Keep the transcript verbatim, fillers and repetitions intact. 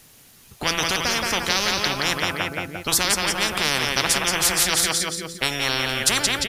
Cuando tú estás enfocado en tu meta, tú sabes muy bien que el estar haciendo ejercicio en el gym